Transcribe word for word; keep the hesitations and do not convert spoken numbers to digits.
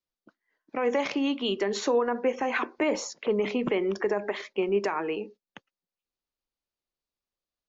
Roeddech chi i gyd yn sôn am bethau hapus cyn i chi fynd gyda'r bechgyn i dalu.